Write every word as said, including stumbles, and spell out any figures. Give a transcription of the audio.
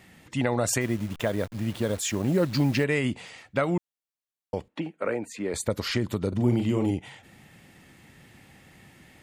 una serie di dichiarazioni. Io aggiungerei da ultimo Renzi è stato scelto da due milioni